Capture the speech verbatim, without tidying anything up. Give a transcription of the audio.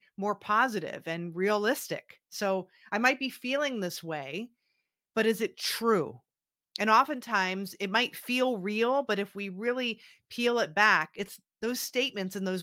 more positive and realistic. So I might be feeling this way, but is it true? And oftentimes it might feel real, but if we really peel it back, it's those statements and those